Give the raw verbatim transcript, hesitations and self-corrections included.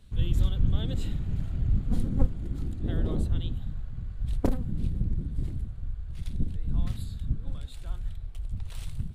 Bees on at the moment. Paradise honey. Beehives almost done.